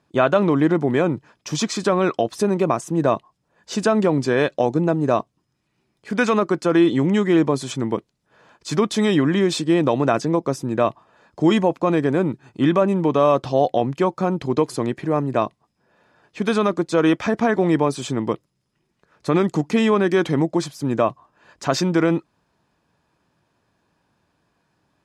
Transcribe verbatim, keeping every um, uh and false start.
야당 논리를 보면 주식시장을 없애는 게 맞습니다. 시장 경제에 어긋납니다. 휴대전화 끝자리 육육이일 번 쓰시는 분. 지도층의 윤리의식이 너무 낮은 것 같습니다. 고위 법관에게는 일반인보다 더 엄격한 도덕성이 필요합니다. 휴대전화 끝자리 팔팔공이 번 쓰시는 분. 저는 국회의원에게 되묻고 싶습니다. 자신들은